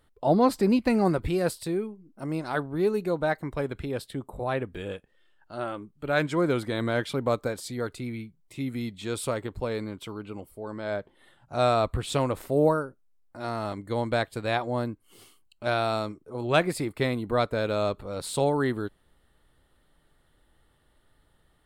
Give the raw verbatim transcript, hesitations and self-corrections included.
almost anything on the P S two. I mean, I really go back and play the P S two quite a bit. Um, but I enjoy those games. I actually bought that C R T V just so I could play in its original format. Uh, Persona four, um, going back to that one. Um, Legacy of Kain, you brought that up. Uh, Soul Reaver.